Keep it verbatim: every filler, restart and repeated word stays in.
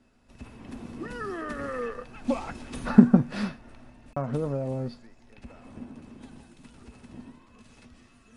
Fuck! Oh, whoever that was.